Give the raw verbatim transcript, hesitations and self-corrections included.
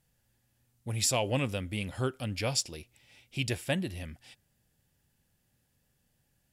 When he saw one of them being hurt unjustly, he defended him